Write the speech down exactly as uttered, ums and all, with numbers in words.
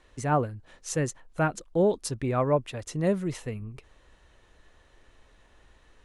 Allen says that ought to be our object in everything.